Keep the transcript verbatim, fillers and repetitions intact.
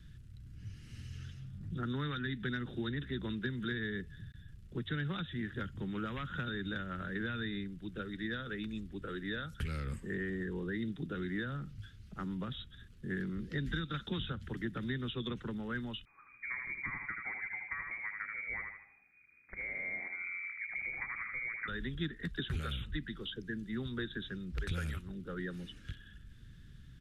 una nueva ley penal juvenil que contemple cuestiones básicas como la baja de la edad de imputabilidad, de inimputabilidad, claro. eh, o de imputabilidad, ambas, eh, entre otras cosas, porque también nosotros promovemos a delinquir. Este es un claro. caso típico, setenta y una veces en tres claro. años nunca habíamos